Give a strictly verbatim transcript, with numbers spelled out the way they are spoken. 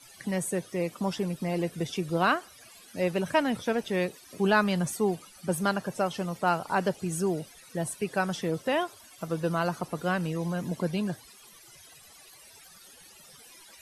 כנסת כמו שהיא מתנהלת בשגרה, ולכן אני חושבת שכולם ינסו בזמן הקצר שנותר עד הפיזור להספיק כמה שיותר, אבל במהלך הפגרה הם יהיו מוקדים לכך.